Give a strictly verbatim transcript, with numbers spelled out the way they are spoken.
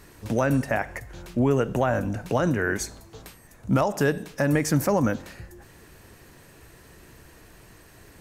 Blendtec, Will It Blend blenders, melt it and make some filament.